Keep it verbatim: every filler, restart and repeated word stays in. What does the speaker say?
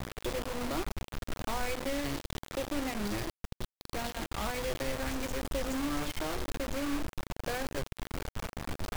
grubunda aile çok önemli. Yani ailede herhangi bir sorun varsa çocuğun ders